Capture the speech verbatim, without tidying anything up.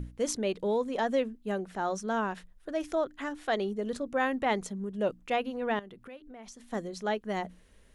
This made all the other young fowls laugh, for they thought how funny the little brown bantam would look dragging around a great mess of feathers like that.